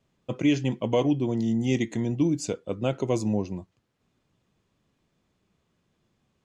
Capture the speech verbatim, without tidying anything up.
На прежнем оборудовании не рекомендуется, однако возможно.